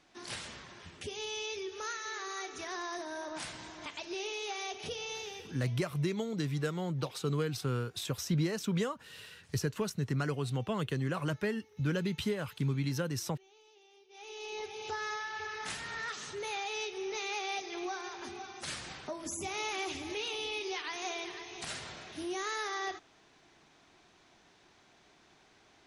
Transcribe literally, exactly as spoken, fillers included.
La guerre des mondes, évidemment, d'Orson Welles euh, sur C B S, ou bien, et cette fois ce n'était malheureusement pas un canular, l'appel de l'abbé Pierre qui mobilisa des centaines.